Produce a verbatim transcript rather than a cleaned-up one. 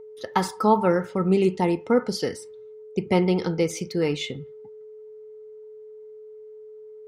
as cover for military purposes, depending on the situation.